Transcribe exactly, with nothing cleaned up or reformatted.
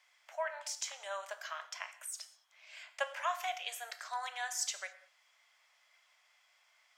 Important to know the context. The prophet isn't calling us to re-